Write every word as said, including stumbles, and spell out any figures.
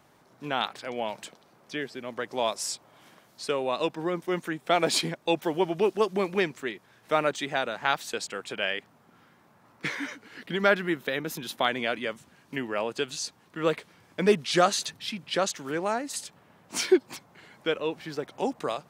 not. I won't. Seriously, don't break laws. So uh, Oprah Winfrey found out she Oprah Winfrey found out she had a half sister today. Can you imagine being famous and just finding out you have new relatives? People are like, and they just she just realized that oh she's like Oprah.